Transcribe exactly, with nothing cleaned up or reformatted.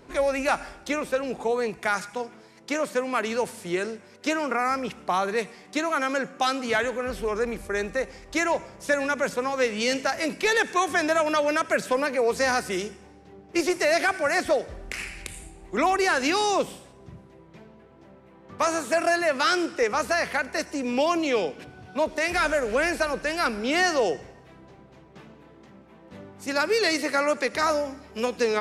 Que vos digas, quiero ser un joven casto, quiero ser un marido fiel, quiero honrar a mis padres, quiero ganarme el pan diario con el sudor de mi frente, quiero ser una persona obediente. ¿En qué le puede ofender a una buena persona que vos seas así? Y si te deja por eso, gloria a Dios. Vas a ser relevante, vas a dejar testimonio. No tengas vergüenza, no tengas miedo. Si la Biblia dice que algo es pecado, no tengas